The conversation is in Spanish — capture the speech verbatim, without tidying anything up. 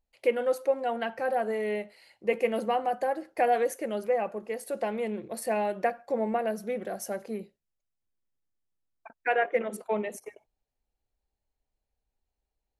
que no nos ponga una cara de, de que nos va a matar cada vez que nos vea, porque esto también, o sea, da como malas vibras aquí, la cara que nos pone. Sí.